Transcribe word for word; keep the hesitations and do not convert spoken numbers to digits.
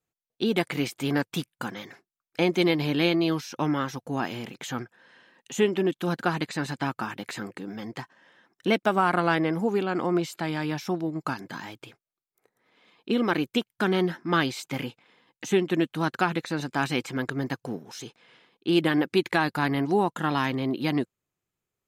Iida-Kristiina Tikkanen, entinen Helenius, omaa sukua Eriksson, syntynyt tuhatkahdeksansataakahdeksankymmentä, leppävaaralainen huvilan omistaja ja suvun kantaäiti. Ilmari Tikkanen, maisteri, syntynyt tuhatkahdeksansataaseitsemänkymmentäkuusi, Iidan pitkäaikainen vuokralainen ja ny